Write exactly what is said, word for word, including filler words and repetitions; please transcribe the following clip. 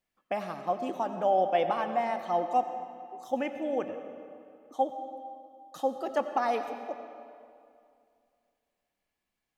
ไปหาเขาที่คอนโดไปบ้านแม่เขาก็เขาไม่พูดเขาเขาก็จะไปเขาก็